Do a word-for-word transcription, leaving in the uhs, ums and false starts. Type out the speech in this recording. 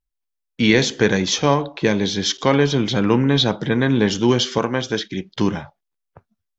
I és per això que a les escoles els alumnes aprenen les dues formes d'escriptura.